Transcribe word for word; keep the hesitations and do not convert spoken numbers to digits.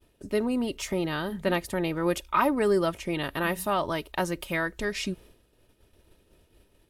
then we meet Trina, the next door neighbor, which I really love Trina. And I felt like as a character, she